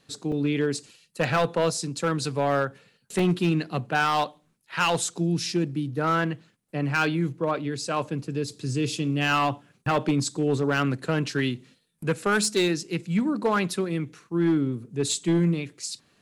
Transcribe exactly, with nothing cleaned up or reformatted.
school leaders to help us in terms of our thinking about how school should be done and how you've brought yourself into this position now, helping schools around the country. The first is, if you were going to improve the student experience